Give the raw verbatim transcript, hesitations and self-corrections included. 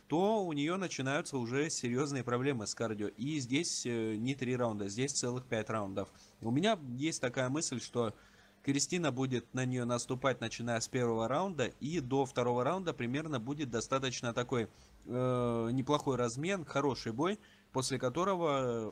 то у нее начинаются уже серьезные проблемы с кардио. И здесь не три раунда, здесь целых пять раундов. У меня есть такая мысль, что Кристина будет на нее наступать, начиная с первого раунда, и до второго раунда примерно будет достаточно такой э, неплохой размен, хороший бой, после которого